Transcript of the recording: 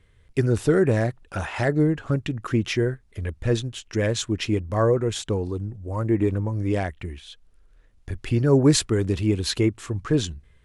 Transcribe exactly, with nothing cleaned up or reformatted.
In the third act, a haggard, hunted creature in a peasant's dress which he had borrowed or stolen wandered in among the actors. Peppino whispered that he had escaped from prison.